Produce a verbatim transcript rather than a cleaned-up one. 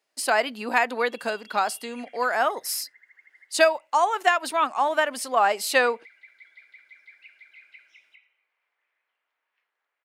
decided you had to wear the COVID costume or else. So all of that was wrong. All of that was a lie. So